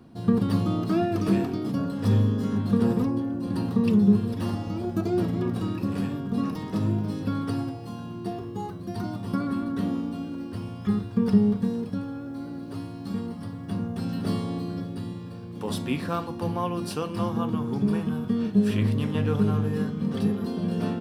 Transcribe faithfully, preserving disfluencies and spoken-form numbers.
Pospíchám pomalu, co noha nohu mine, všichni mě dohnali jen ty ne.